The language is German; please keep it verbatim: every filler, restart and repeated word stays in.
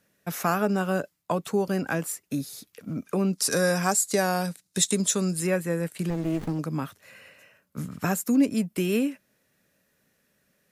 erfahrenere Autorin als ich und äh, hast ja bestimmt schon sehr, sehr, sehr viele Lesungen gemacht. Hast du eine Idee,